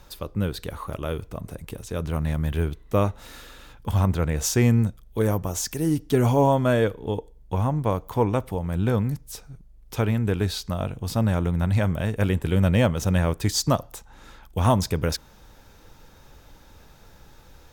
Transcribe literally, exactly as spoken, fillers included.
för att nu ska jag skälla ut han, tänker jag. Så jag drar ner min ruta och han drar ner sin och jag bara skriker och har mig och, och han bara kollar på mig lugnt, tar in det, lyssnar och sen när jag lugnar ner mig, eller inte lugnar ner mig, sen när jag har tystnat och han ska börja